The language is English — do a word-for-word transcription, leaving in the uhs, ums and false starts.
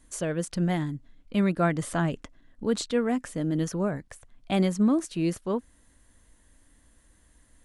service to man in regard to sight, which directs him in his works, and is most useful